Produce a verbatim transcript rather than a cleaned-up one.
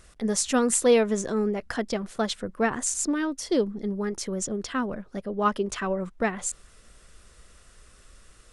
And the strong slayer of his own that cut down flesh for grass smiled too and went to his own tower, like a walking tower of brass.